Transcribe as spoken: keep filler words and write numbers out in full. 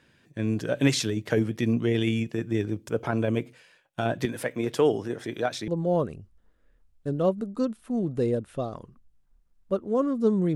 And uh, initially, COVID didn't really, the, the, the pandemic uh, didn't affect me at all. It actually, the morning, and of the good food they had found. But one of them